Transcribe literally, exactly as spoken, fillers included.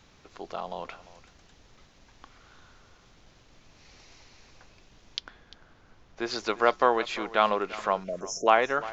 the full download. This is the wrapper which you downloaded from uh, the slider.